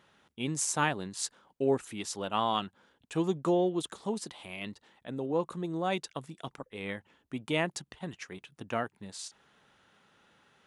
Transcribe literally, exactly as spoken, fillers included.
In silence, Orpheus led on, till the goal was close at hand, and the welcoming light of the upper air began to penetrate the darkness.